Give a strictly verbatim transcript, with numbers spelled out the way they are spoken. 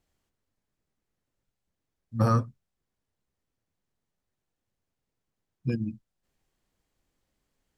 Aham, entendi.